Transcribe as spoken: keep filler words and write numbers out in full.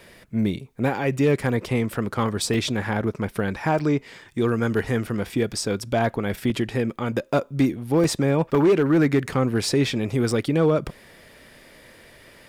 me. And that idea kind of came from a conversation I had with my friend Hadley. You'll remember him from a few episodes back when I featured him on the Upbeat Voicemail. But we had a really good conversation, and he was like, you know what?